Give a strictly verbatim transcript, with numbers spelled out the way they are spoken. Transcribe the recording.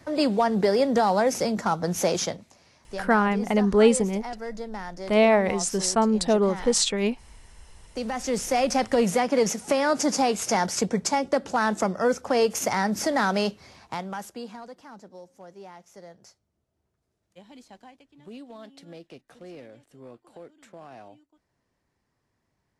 seventy-one billion dollars in compensation. Crime and emblazon it. There is the sum total of history. The investors say TEPCO executives failed to take steps to protect the plant from earthquakes and tsunami and must be held accountable for the accident. We want to make it clear through a court trial